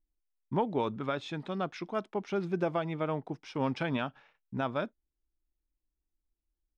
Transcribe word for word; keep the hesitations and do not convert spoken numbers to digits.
Mogło odbywać się to na przykład poprzez wydawanie warunków przyłączenia, nawet